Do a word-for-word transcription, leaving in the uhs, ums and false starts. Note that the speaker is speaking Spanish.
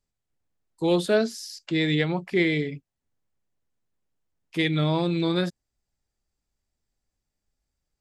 cosas que digamos que, que no, no